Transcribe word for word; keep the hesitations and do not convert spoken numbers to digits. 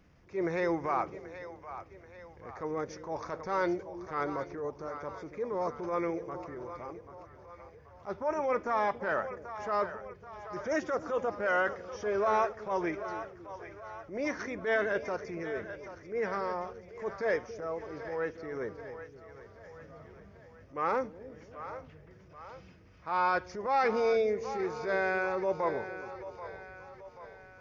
פסוקים ה' וו'. כמובן שכל חתן כאן מכיר את הפסוקים, אבל כולנו מכירים אותם. אז בואו נלמוד את הפרק. עכשיו, לפני שנתחיל את הפרק, שאלה כללית. מי חיבר את התהילים? מי הכותב של מזמורי תהילים? מה? התשובה היא שזה לא ברור.